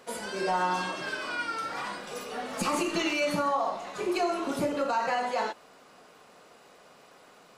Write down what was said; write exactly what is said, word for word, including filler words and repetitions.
자식들 위해서 힘겨운 고생도 마다하지 않고